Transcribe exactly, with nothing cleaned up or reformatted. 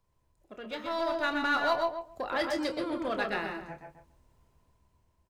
oto jahowo Tamba o ko altine ummuto Dakar